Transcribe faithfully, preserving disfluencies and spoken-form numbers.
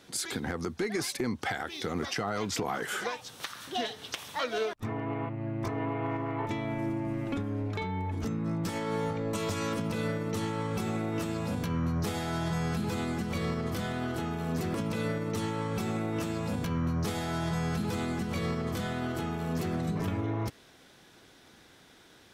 can have the biggest impact on a child's life.